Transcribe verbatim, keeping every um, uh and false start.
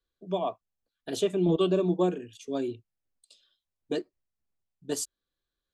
بعض. أنا شايف الموضوع ده له مبرر شوية. ب بس